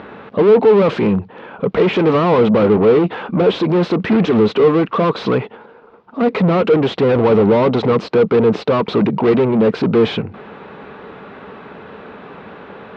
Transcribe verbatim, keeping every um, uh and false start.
A local ruffian, a patient of ours, by the way, matched against a pugilist over at Croxley. I cannot understand why the law does not step in and stop so degrading an exhibition.